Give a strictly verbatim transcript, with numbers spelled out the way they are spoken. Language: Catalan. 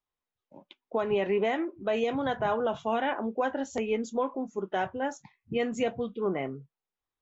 Quan hi arribem, veiem una taula fora amb quatre seients molt confortables i ens hi apoltronem.